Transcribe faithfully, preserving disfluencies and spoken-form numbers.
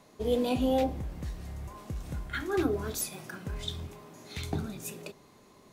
in their hand. I want to watch that commercial. I want to see